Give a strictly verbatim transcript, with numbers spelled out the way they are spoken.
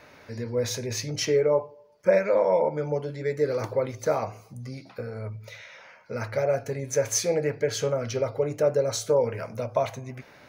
e devo essere sincero, però a mio modo di vedere la qualità di eh, la caratterizzazione dei personaggi, la qualità della storia da parte di